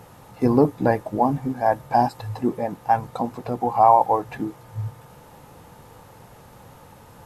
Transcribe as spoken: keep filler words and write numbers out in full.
He looked like one who had passed through an uncomfortable hour or two.